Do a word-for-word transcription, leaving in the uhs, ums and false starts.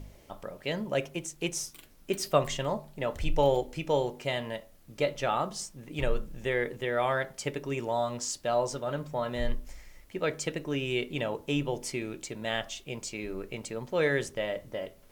not broken. Like it's it's it's functional. You know, people people can get jobs. You know, there there aren't typically long spells of unemployment. People are typically, you know, able to to match into into employers that that